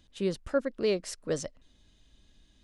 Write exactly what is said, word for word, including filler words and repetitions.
She is perfectly exquisite.